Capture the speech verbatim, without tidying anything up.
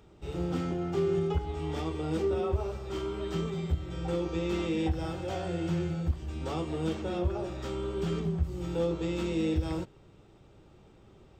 Mama tawa no bilang